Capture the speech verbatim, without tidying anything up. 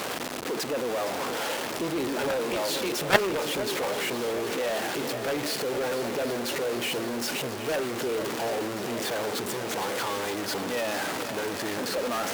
put together well. It is. Well, it's, it's very much instructional. Yeah. It's based around demonstrations. He's very good on details of things like eyes and yeah. noses. It's got a nice